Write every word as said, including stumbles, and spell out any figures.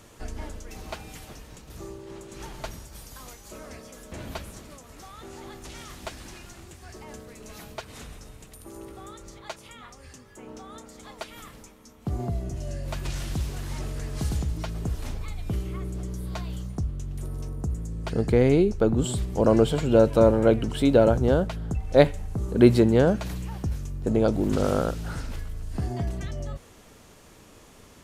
Oke, okay, bagus. Orang Indonesia sudah terreduksi darahnya, eh, regennya, jadi nggak guna.